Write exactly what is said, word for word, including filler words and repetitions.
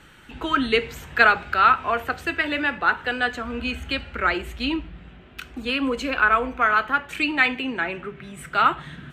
को lip scrub का। और सबसे पहले मैं बात करना चाहूँगी इसके प्राइस की। ये मुझे अराउंड पड़ा था थ्री नाइन्टी नाइन रुपीज़ का।